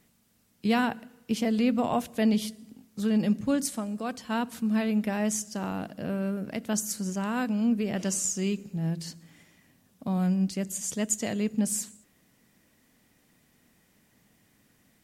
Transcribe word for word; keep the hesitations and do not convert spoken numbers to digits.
Ja, ich erlebe oft, wenn ich so den Impuls von Gott habe, vom Heiligen Geist, da äh, etwas zu sagen, wie er das segnet. Und jetzt das letzte Erlebnis.